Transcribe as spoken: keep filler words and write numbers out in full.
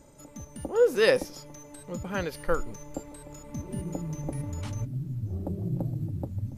What is this? What's behind this curtain?